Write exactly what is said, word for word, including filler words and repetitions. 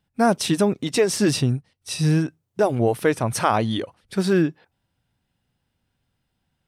那其中一件事情其实让我非常诧异哦，就是